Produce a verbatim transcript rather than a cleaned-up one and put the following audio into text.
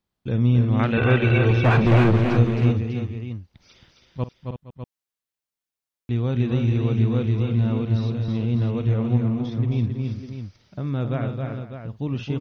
الأمين وعلى آله وصحبه والتابعين لوالديه ولوالدينا وللمسلمين ولعموم المسلمين. أما بعد، يقول الشيخ